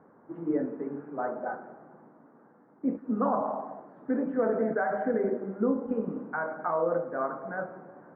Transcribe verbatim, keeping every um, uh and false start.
and things like that. It's not. Spirituality is actually looking at our darkness